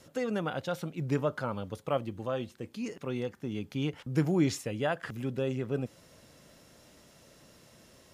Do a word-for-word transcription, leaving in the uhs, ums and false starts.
активними, а часом і диваками, бо справді бувають такі проєкти, які дивуєшся, як в людей виник.